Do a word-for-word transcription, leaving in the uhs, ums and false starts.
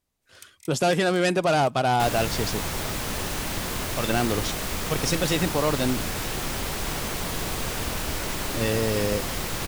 Lo estaba diciendo en mi mente para, para tal, sí, sí. Ordenándolos. Porque siempre se dicen por orden. Eh...